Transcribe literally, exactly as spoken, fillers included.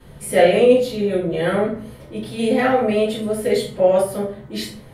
Excelente reunião e que realmente vocês possam